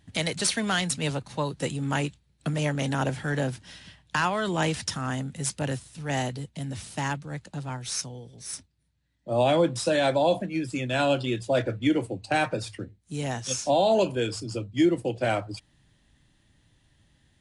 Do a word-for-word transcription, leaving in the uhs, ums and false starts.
And it just reminds me of a quote that you might, may or may not have heard of. Our lifetime is but a thread in the fabric of our souls. Well, I would say I've often used the analogy, it's like a beautiful tapestry. Yes. And all of this is a beautiful tapestry.